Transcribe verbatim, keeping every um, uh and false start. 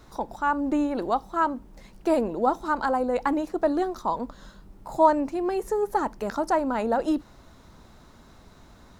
ของความดีหรือว่าความเก่งหรือว่าความอะไรเลยอันนี้คือเป็นเรื่องของคนที่ไม่ซื่อสัตย์แกเข้าใจไหมแล้วอี